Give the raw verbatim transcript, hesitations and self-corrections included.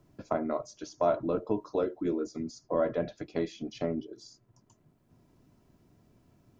identify knots despite local colloquialisms or identification changes.